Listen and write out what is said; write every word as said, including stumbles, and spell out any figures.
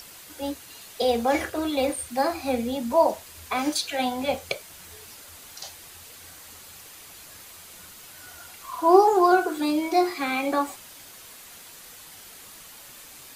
be able to lift the heavy bow and string it. Who would win the hand of